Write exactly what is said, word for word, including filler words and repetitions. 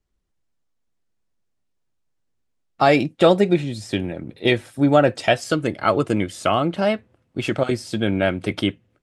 I don't think we should use a pseudonym. If we want to test something out with a new song type, we should probably use a pseudonym to keep